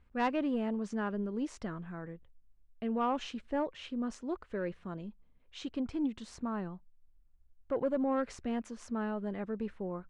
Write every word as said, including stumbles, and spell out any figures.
Raggedy Ann was not in the least downhearted, and while she felt she must look very funny, she continued to smile, but with a more expansive smile than ever before.